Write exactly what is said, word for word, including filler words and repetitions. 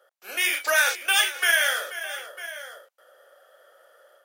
Knee Brass Nightmare!